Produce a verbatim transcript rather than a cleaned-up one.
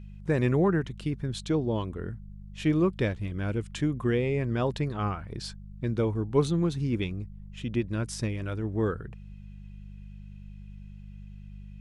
Then, in order to keep him still longer, she looked at him out of two grey and melting eyes, and though her bosom was heaving, she did not say another word.